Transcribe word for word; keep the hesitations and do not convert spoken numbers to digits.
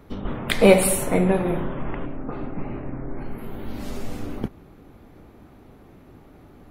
Yes, I love you.